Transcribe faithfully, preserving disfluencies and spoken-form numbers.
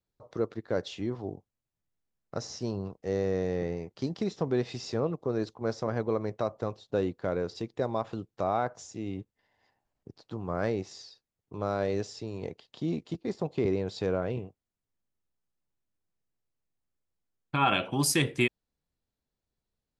por aplicativo, assim, é, quem que eles estão beneficiando quando eles começam a regulamentar tanto isso daí, cara? Eu sei que tem a máfia do táxi e tudo mais, mas assim, o que, que, que que eles estão querendo, será, hein? Cara, com certeza